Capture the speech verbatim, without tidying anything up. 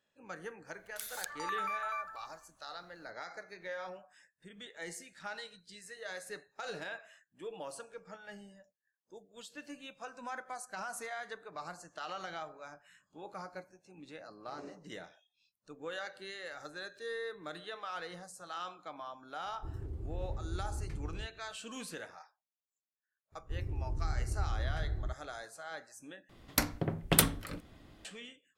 मरियम घर के अंदर अकेले हैं, बाहर से ताला मैं लगा करके गया हूं, फिर भी ऐसी खाने की चीजें या ऐसे फल हैं जो मौसम के फल नहीं है। तो पूछते थे कि ये फल तुम्हारे पास कहां से आया जबकि बाहर से ताला लगा हुआ है। तो वो कहा करते थे मुझे अल्लाह ने दिया है। तो गोया कि हजरत मरियम अलैहिस्सलाम का मामला वो अल्लाह से जुड़ने का शुरू से रहा। अब एक मौका ऐसा आया, एक मरहला ऐसा है जिसमें हुई